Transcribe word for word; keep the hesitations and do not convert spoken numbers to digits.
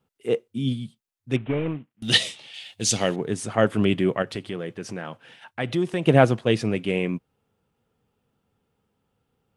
it, the game it's hard it's hard for me to articulate this now. I do think it has a place in the game.